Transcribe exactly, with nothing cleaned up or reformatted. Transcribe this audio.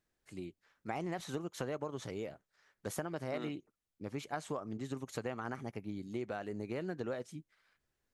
ليه؟ مع ان نفس الظروف الاقتصاديه برضه سيئه. بس انا امم. متهيألي مفيش اسوأ من دي ظروف اقتصاديه معانا احنا كجيل. ليه بقى؟ لان جيلنا دلوقتي